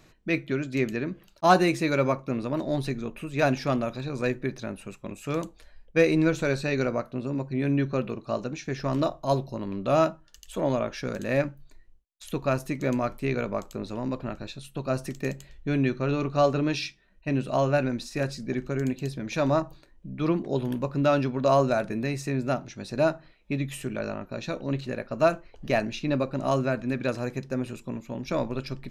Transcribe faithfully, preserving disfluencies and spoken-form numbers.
bekliyoruz diyebilirim. A D X'e göre baktığım zaman on sekiz otuz, yani şu anda arkadaşlar zayıf bir trend söz konusu. Ve inverse R S I'ye göre baktığım zaman bakın yönünü yukarı doğru kaldırmış ve şu anda al konumunda. Son olarak şöyle stokastik ve M A C D'ye göre baktığım zaman bakın arkadaşlar stokastikte yönünü yukarı doğru kaldırmış. Henüz al vermemiş, siyah çizgileri yukarı yönlü kesmemiş ama durum olumlu. Bakın daha önce burada al verdiğinde hissemiz ne yapmış mesela? yedi küsürlerden arkadaşlar on ikilere kadar gelmiş. Yine bakın al verdiğinde biraz hareketlenme söz konusu olmuş ama burada çok